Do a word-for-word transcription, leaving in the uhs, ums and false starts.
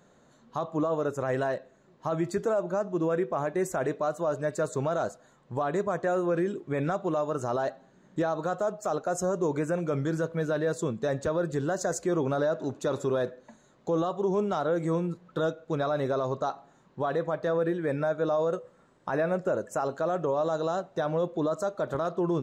हा पुलावरच राहिलाय। हा विचित्र अपघात बुधवारी पहाटे साडेपाच वाजण्याच्या सुमारास वाडे फाट्यावरील वेण्णा पुलावर झालाय। या अपघातात चालकासह दोघे जण गंभीर जखमी झाले असून त्यांच्यावर जिल्हा शासकीय रुग्णालयात उपचार सुरू आहेत। कोल्हापूरहून नारळ घेऊन ट्रक पुण्याला निघाला होता। वाडे फाट्यावरील वेण्णा पुलावर आल्यानंतर चालकाला डोळा लागला, त्यामुळे पुलाचा कठडा तोडून